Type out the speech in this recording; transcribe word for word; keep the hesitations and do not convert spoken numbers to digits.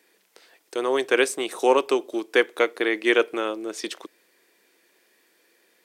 То е много интересно и хората около теб как реагират на, на всичко.